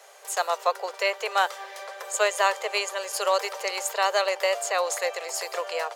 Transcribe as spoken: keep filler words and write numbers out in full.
Sama fakultetima svoje zahteve izneli su roditelji stradale dece, a usledili su i drugi apeli.